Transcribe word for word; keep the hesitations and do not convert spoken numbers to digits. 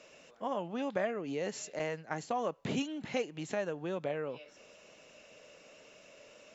Oh, wheelbarrow, yes. And I saw a pink pig beside the wheelbarrow.